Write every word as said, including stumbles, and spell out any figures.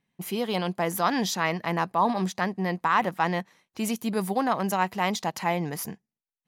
In Ferien und bei Sonnenschein, einer baumumstandenen Badewanne, die sich die Bewohner unserer Kleinstadt teilen müssen.